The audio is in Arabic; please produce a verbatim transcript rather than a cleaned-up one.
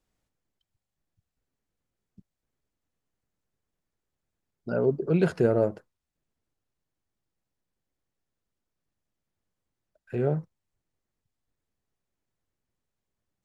قول لي اختيارات. ايوه.